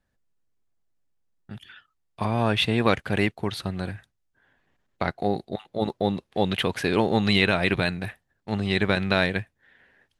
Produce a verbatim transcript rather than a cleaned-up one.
Aa, şey var, Karayip Korsanları. Bak o, o- onu, onu, onu çok seviyorum. Onun yeri ayrı bende. Onun yeri bende ayrı.